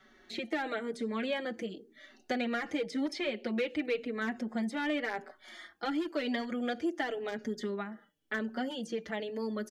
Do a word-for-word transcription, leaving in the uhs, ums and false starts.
શીતળામાં હજુ મળ્યા નથી. તને માથે જૂ છે તો બેઠી બેઠી માથું ખંજવાળે રાખ. અહીં કોઈ નવરું નથી તારું માથું જોવા. આમ કહી જેઠાણી મોં